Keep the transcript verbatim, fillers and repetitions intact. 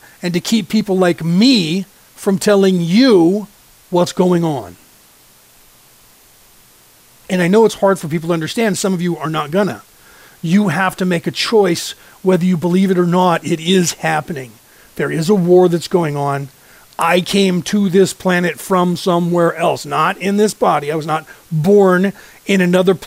and to keep people like me from telling you what's going on. And I know it's hard for people to understand. Some of you are not gonna. You have to make a choice whether you believe it or not. It is happening. There is a war that's going on. I came to this planet from somewhere else, not in this body. I was not born in another